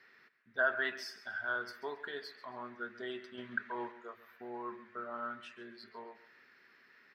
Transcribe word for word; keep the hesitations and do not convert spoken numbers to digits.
Davids has focused on the dating of the four branches of